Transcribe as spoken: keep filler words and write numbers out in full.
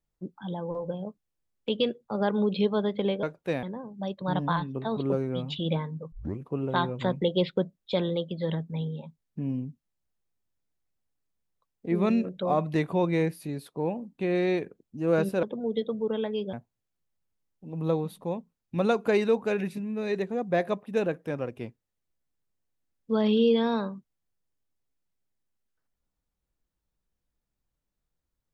अलग हो गए हो। लेकिन अगर मुझे पता चलेगा, रखते हैं। है ना भाई, तुम्हारा पास हम्म, था, बिल्कुल उसको लगेगा। पीछे ही रहने दो। बिल्कुल लगेगा साथ भाई। साथ लेके इसको चलने की जरूरत नहीं है। हम्म। इवन हम्म, तो आप देखोगे इस चीज को कि जो ऐसे, तो मुझे तो बुरा लगेगा। मतलब उसको, मतलब कई लोग रिलेशन में ये देखा बैकअप की तरह रखते हैं लड़के। वही ना।